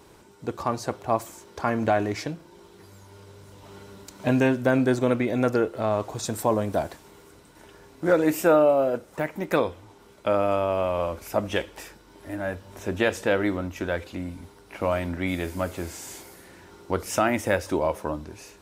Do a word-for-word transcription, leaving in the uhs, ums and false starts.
the concept of time dilation. And there, then there's going to be another uh, question following that. Well, it's a technical uh, subject, and I suggest everyone should actually try and read as much as what science has to offer on this.